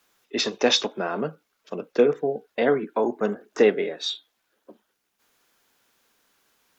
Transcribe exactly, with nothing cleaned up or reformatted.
is een testopname van de teugel Airy Open T W S.